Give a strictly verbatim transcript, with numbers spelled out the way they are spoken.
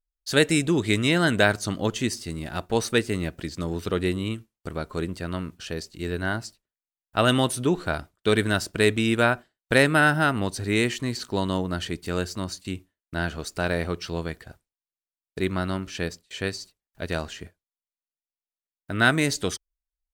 Svätý Duch je nielen darcom očistenia a posvetenia pri znovuzrodení, prvá Korinťanom šesť jedenásť, ale moc Ducha, ktorý v nás prebýva, premáha moc hriešnych sklonov našej telesnosti, nášho starého človeka. Rímanom šesť šesť a ďalšie. A namiesto